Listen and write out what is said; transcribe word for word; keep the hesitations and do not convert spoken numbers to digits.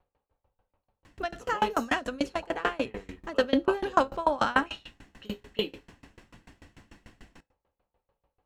มันใช่เหรอ? มันอาจจะไม่ใช่ก็ได้ อาจจะเป็นเพื่อนเขาเปล่าวะ? พี่ พี่